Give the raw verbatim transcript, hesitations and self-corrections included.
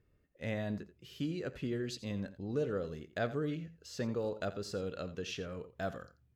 And he appears in literally every single episode of the show ever.